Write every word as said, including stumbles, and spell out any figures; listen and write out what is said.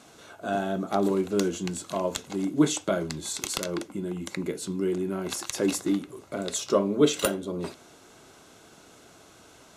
um, alloy versions of the wishbones. So you know you can get some really nice, tasty, uh, strong wishbones on you.